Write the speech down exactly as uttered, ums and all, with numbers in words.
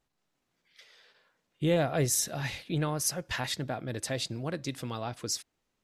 Yeah, I, I, you know, I was so passionate about meditation. What it did for my life was